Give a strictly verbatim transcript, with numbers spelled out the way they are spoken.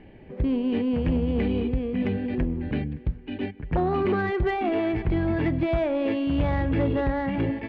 All my ways to the day and the night.